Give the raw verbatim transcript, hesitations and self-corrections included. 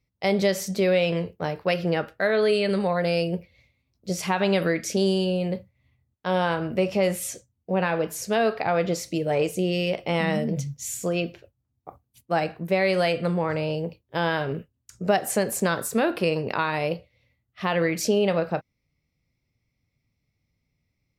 and just doing like waking up early in the morning, just having a routine. Um, because when I would smoke, I would just be lazy and mm. sleep like very late in the morning. Um, but since not smoking, I had a routine. I woke up